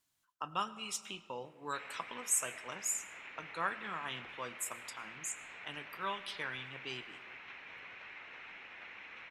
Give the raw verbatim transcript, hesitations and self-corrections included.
Among these people were a couple of cyclists, a gardener I employed sometimes, and a girl carrying a baby.